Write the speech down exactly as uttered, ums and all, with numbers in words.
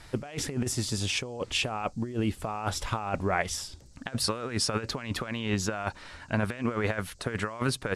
So basically this is just a short, sharp, really fast, hard race. Absolutely. So the twenty twenty is uh, an event where we have two drivers per